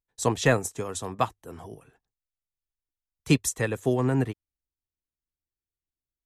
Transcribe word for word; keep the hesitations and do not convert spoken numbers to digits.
som tjänstgör som vattenhål. Tipstelefonen ringer.